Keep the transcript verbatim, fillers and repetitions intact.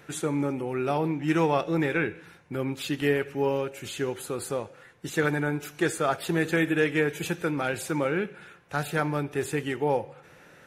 수 없는 놀라운 위로와 은혜를 넘치게 부어 주시옵소서. 이 시간에는 주께서 아침에 저희들에게 주셨던 말씀을 다시 한번 되새기고